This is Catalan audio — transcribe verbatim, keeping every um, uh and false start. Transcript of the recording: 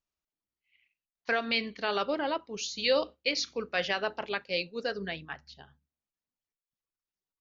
Però mentre elabora la poció és colpejada per la caiguda d'una imatge.